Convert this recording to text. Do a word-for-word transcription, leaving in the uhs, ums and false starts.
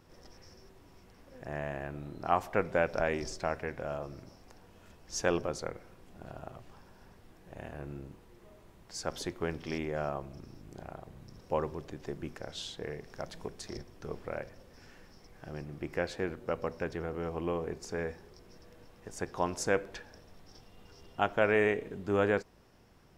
And after that I started um, Cell Bazaar, uh, and subsequently um, uh, পরবর্তীতে বিকাশে কাজ করছি। তো প্রায় I mean বিকাশের ব্যাপারটা যেভাবে হলো, it's a it's a concept আকারে দুই হাজার